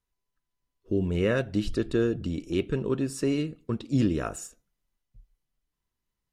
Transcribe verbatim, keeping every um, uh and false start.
Homer dichtete die Epenodyssee und Ilias.